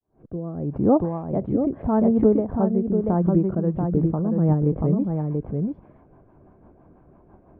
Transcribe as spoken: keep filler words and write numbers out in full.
dua ediyor. Dua ya ediyor. Çünkü Tanrı'yı yani böyle Hazreti İsa gibi kara cübbeli falan hayal etmemiş. Hayal etmemiş.